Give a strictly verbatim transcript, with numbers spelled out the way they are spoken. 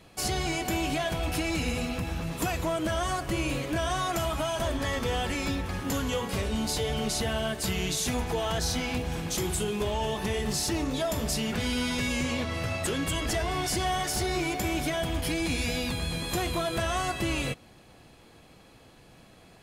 写一首歌诗，唱出无限信仰之美。阵阵将声死悲响起，火光若